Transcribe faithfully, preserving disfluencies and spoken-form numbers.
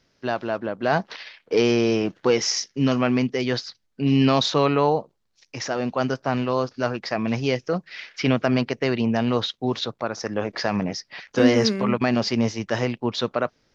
bla, bla, bla, bla, eh, pues normalmente ellos no solo saben cuándo están los, los exámenes y esto, sino también que te brindan los cursos para hacer los exámenes. Entonces, por lo Ujú. menos si necesitas el curso para